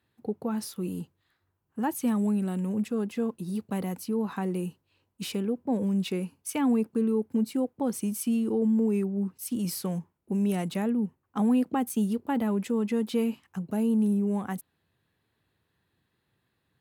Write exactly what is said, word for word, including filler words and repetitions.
àkókò àsọyé. Láti àwọn ìlànà ojú ọjọ́, ìyípadà tí ó halẹ̀, ìṣelọ́pọ̀ oúnjẹ, sí àwọn ìpele okun tí ó pọ̀ sí tí ó mú ewu sí ìṣàn omi àjálù. Àwọn ipa tí ìyípadà ojú ọjọ́ jẹ́ àgbáyé ní ìwọ̀n àti